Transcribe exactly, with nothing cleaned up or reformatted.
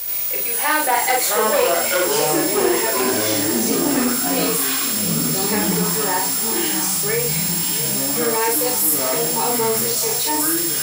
If you have that extra weight, you don't have to go for that. Break your biceps and elbows into your chest.